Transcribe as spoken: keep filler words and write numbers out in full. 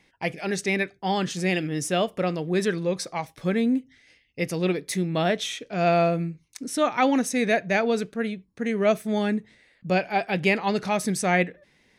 I can understand it on Shazam himself, but on the wizard looks off-putting. It's a little bit too much. Um, so I want to say that that was a pretty, pretty rough one. But uh, again, on the costume side,